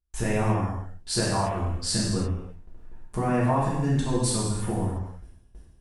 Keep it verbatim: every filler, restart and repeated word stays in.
"They are," said Otto simply, "for I have often been told so before."